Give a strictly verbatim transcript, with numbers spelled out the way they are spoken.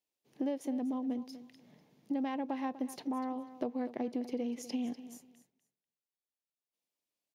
lives in the moment. No matter what happens tomorrow, the work I do today stands.